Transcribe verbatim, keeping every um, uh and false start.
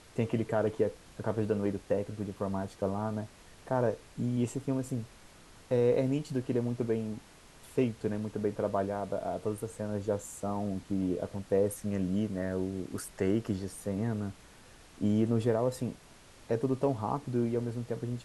Tem aquele cara que é, acaba ajudando ele, o técnico de informática lá, né? Cara, e esse filme, assim, é, é nítido que ele é muito bem feito, né? Muito bem trabalhado. A, todas as cenas de ação que acontecem ali, né? O, os takes de cena. E, no geral, assim, é tudo tão rápido e, ao mesmo tempo, a gente